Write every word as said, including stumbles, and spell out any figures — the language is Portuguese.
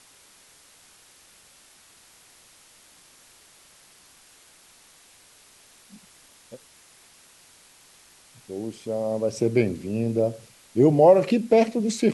Poxa, vai ser bem-vinda. Eu moro aqui perto do